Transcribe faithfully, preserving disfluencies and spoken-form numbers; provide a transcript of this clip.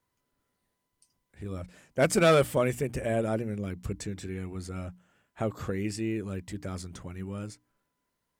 He left. That's another funny thing to add. I didn't even like put two and two together. Was uh how crazy like two thousand twenty was.